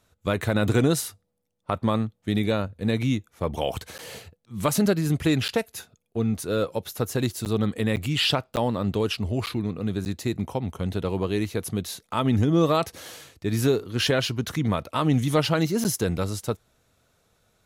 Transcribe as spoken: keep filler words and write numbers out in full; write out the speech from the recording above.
Weil keiner drin ist, hat man weniger Energie verbraucht. Was hinter diesen Plänen steckt und äh, ob es tatsächlich zu so einem Energie-Shutdown an deutschen Hochschulen und Universitäten kommen könnte, darüber rede ich jetzt mit Armin Himmelrath, der diese Recherche betrieben hat. Armin, wie wahrscheinlich ist es denn, dass es tatsächlich